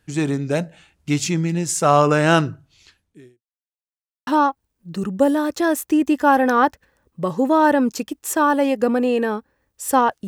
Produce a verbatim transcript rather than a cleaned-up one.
üzerinden geçimini sağlayan दुर्बला च अस्तीति कारणात् बहुवारं चिकित्सालयगमनेन सा